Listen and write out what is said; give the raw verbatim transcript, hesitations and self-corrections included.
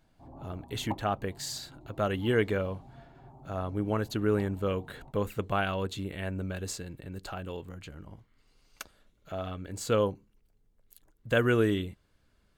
um, issue topics about a year ago, uh, we wanted to really invoke both the biology and the medicine in the title of our journal. Um, and so that really